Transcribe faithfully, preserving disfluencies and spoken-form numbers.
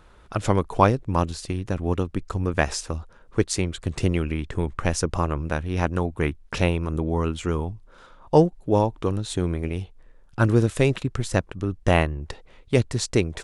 and from a quiet modesty that would have become a vestal, which seems continually to impress upon him that he had no great claim on the world's rule, Oak walked unassumingly, and with a faintly perceptible bend, yet distinct